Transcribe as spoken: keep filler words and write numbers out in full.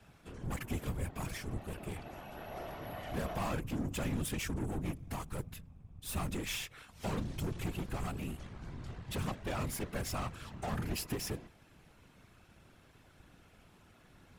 मटके का व्यापार शुरू करके। व्यापार की ऊंचाइयों से शुरू होगी ताकत, साजिश और धोखे की कहानी, जहां प्यार से पैसा और रिश्ते से